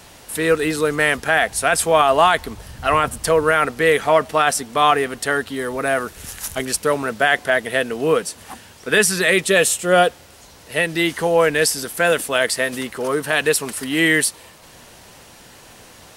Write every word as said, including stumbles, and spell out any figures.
field, easily man-packed. So that's why I like them. I don't have to tote around a big hard plastic body of a turkey or whatever. I can just throw them in a backpack and head in the woods. But this is an H S Strut hen decoy, and this is a Featherflex hen decoy. We've had this one for years.